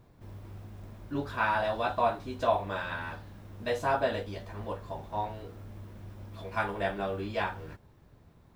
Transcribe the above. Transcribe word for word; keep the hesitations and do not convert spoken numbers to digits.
ลูกค้าแล้วว่าตอนที่จองมาได้ทราบรายละเอียดทั้งหมดของห้องของทางโรงแรมเราหรือยัง